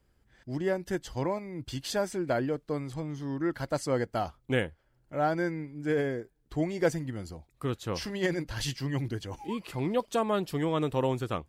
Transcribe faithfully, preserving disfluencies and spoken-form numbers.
우리한테 저런 빅샷을 날렸던 선수를 갖다 써야겠다. 네. 라는 이제 동의가 생기면서 그렇죠. 추미애는 다시 중용되죠. 이 경력자만 중용하는 더러운 세상.